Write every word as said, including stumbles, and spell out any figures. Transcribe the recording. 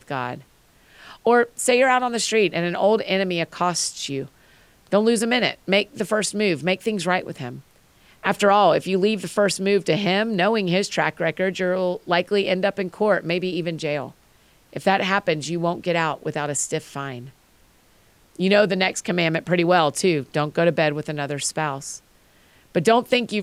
God. Or say you're out on the street and an old enemy accosts you. Don't lose a minute. Make the first move. Make things right with him. After all, if you leave the first move to him, knowing his track record, you'll likely end up in court, maybe even jail. If that happens, you won't get out without a stiff fine. You know the next commandment pretty well, too. Don't go to bed with another spouse. But don't think you've